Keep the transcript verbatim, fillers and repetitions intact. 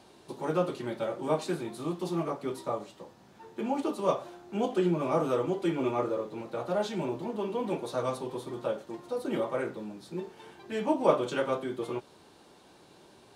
これだと決めたら浮気せずにずっとその楽器を使う人で、もう一つはもっといいものがあるだろうもっといいものがあるだろうと思って新しいものをどんどんどんどんこう探そうとするタイプとふたつに分かれると思うんですね。で僕はどちらかというとその